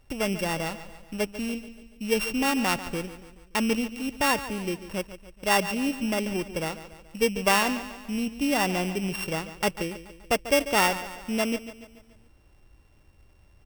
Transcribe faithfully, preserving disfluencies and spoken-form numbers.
ਵਣਜਾਰਾ, ਵਕੀਲ ਯਸ਼ਮਾ ਮਾਥੁਰ, ਅਮਰੀਕੀ ਭਾਰਤੀ ਲੇਖਕ ਰਾਜੀਵ ਮਲਹੋਤਰਾ, ਵਿਦਵਾਨ ਨੀਤੀ ਆਨੰਦ ਮਿਸ਼ਰਾ ਅਤੇ ਪੱਤਰਕਾਰ ਨਮਿਤ